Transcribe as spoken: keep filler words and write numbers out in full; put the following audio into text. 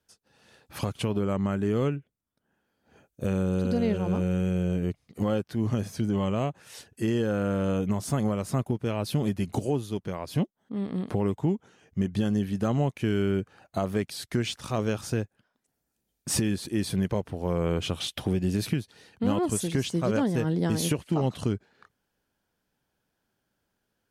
fracture de la malléole. Euh, tout dans les jambes. Hein. Euh, ouais, tout, tout, voilà. Et euh, non, cinq, voilà, cinq opérations et des grosses opérations mmh. pour le coup. Mais bien évidemment que avec ce que je traversais, c'est et ce n'est pas pour euh, chercher trouver des excuses, mais non, entre ce que je traversais évident, et surtout fort. entre